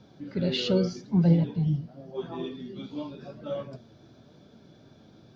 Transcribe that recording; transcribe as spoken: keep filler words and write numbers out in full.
que la chose en valait la peine.